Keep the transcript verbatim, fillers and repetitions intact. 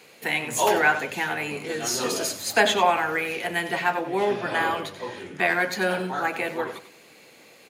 things throughout the county is just a special honoree, and then to have a world-renowned baritone like Edward